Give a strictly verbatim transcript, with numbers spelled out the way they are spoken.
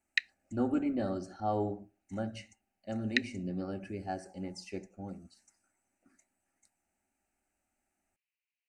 Nobody knows how much ammunition the military has in its checkpoints.